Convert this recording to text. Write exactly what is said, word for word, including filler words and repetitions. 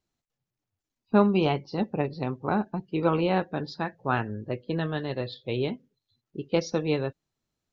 Fer un viatge, per exemple, equivalia a pensar quan, de quina manera es feia i què s'havia de fer.